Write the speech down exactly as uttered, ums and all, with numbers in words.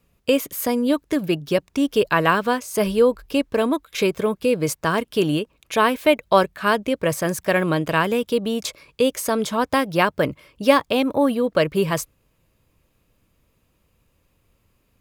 इस संयुक्त विज्ञप्ति के अलावा सहयोग के प्रमुख क्षेत्रों के विस्तार के लिए ट्राइफ़ेड और खाद्य प्रसंस्करण मंत्रालय के बीच एक समझौता ज्ञापन या एम ओ यू पर भी हस्त